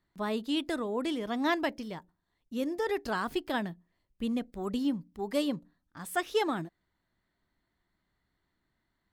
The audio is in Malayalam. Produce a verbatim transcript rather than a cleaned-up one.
വൈകീട്ട് റോഡിൽ ഇറങ്ങാൻ പറ്റില്ല. എന്തൊരു ട്രാഫിക്കാണ്. പിന്നെ പൊടിയും പുകയും അസഹ്യമാണ്.